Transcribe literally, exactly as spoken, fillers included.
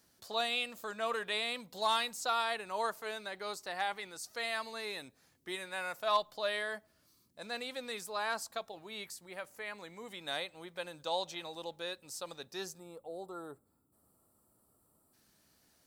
playing for Notre Dame, blindside, an orphan that goes to having this family and being an N F L player. And then even these last couple of weeks, we have family movie night, and we've been indulging a little bit in some of the Disney older